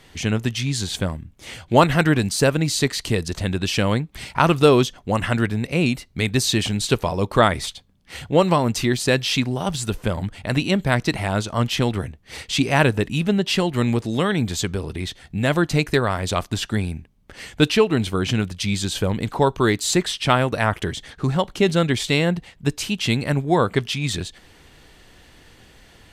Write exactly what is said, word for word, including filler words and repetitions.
of the Jesus film. one hundred seventy-six kids attended the showing. Out of those, one hundred eight made decisions to follow Christ. One volunteer said she loves the film and the impact it has on children. She added that even the children with learning disabilities never take their eyes off the screen. The children's version of the Jesus film incorporates six child actors who help kids understand the teaching and work of Jesus.